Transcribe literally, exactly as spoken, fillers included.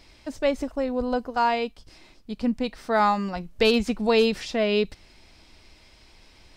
This basically would look like. You can pick from like basic wave shape.